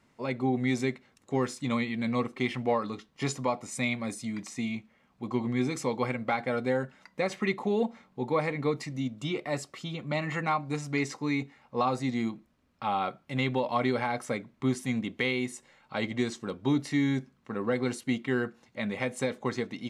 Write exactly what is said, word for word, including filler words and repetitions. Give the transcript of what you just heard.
like Google Music. Of course, you know, in the notification bar, it looks just about the same as you would see with Google Music. So I'll go ahead and back out of there. That's pretty cool. We'll go ahead and go to the D S P manager now. This is basically allows you to uh, enable audio hacks like boosting the bass. Uh, you can do this for the Bluetooth, for the regular speaker, and the headset. Of course, you have the